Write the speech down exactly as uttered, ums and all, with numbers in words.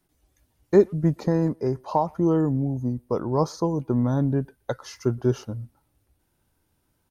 It became a popular movie but Russell demanded extradition.